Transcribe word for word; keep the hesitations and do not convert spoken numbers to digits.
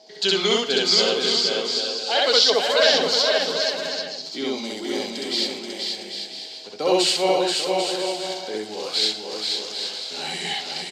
delude themselves. I was your friend. You and me, we ain't this. But those folks, they was.